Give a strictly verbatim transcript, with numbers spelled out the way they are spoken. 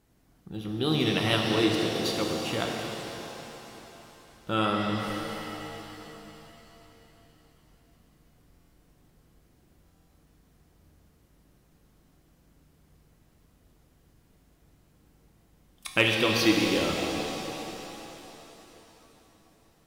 There's a million and a half ways to discover Czech. Um, I just don't see the, uh,